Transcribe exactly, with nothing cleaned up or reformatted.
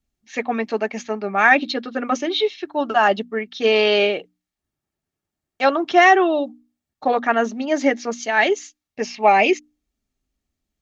você comentou da questão do marketing, eu tô tendo bastante dificuldade, porque eu não quero colocar nas minhas redes sociais pessoais